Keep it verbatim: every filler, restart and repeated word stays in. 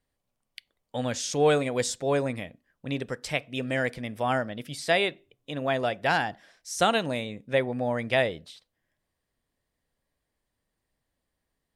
almost soiling it, we're spoiling it. We need to protect the American environment. If you say it in a way like that, suddenly they were more engaged.